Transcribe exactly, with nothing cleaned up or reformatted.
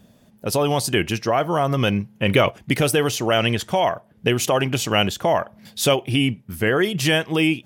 That's all he wants to do. Just drive around them and, and go. Because they were surrounding his car. They were starting to surround his car. So he very gently